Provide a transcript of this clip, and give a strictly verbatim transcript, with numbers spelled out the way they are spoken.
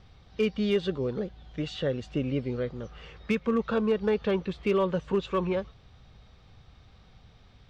eighty years ago, and like this child is still living right now. People who come here at night trying to steal all the fruits from here.